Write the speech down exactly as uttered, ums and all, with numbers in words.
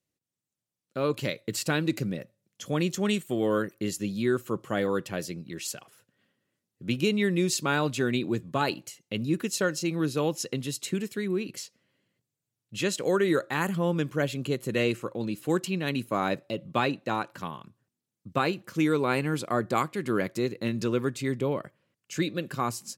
Okay, it's time to commit. twenty twenty-four is the year for prioritizing yourself. Begin your new smile journey with Byte, and you could start seeing results in just two to three weeks. Just order your at-home impression kit today for only fourteen ninety-five at byte dot com. Byte clear liners are doctor-directed and delivered to your door. Treatment costs